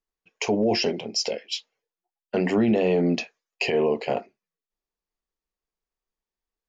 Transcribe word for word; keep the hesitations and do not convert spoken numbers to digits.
to Washington State and renamed Kealokan.